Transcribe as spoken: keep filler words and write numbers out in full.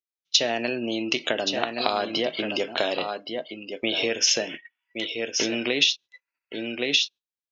Channel നീന്തിക്കടന്ന ആദ്യ ഇന്ത്യക്കാരൻ Mihir Sen. Mihir English English